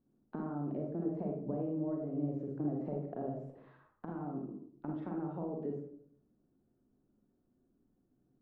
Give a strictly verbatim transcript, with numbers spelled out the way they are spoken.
Um, it's going to take way more than this. It's going to take us. Um, I'm trying to hold this